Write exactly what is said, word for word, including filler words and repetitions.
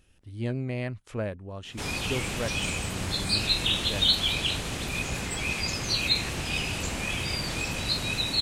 The young man fled while she was still threatening him with death.